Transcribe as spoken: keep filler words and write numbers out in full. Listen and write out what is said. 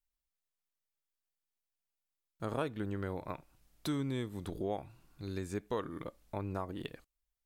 Règle numéro un. Tenez-vous droit, les épaules en arrière.